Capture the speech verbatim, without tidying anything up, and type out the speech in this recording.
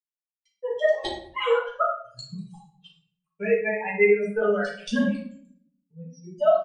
Wait, wait, I think it'll still work. Don't